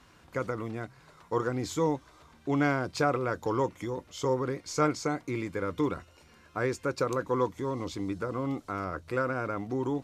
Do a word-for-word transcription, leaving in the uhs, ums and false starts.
Cataluña, organizó una charla coloquio sobre salsa y literatura. A esta charla coloquio nos invitaron a Clara Aramburu